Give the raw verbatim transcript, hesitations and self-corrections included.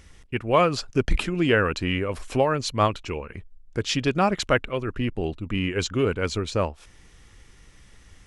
It was the peculiarity of Florence Mountjoy that she did not expect other people to be as good as herself.